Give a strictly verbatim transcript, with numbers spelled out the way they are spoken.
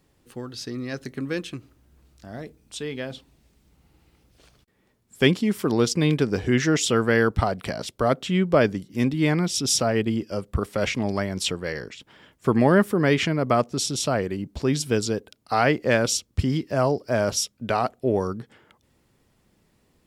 Forward to seeing you at the convention. All right. See you guys. Thank you for listening to the Hoosier Surveyor podcast, brought to you by the Indiana Society of Professional Land Surveyors. For more information about the society, please visit I S P L S dot org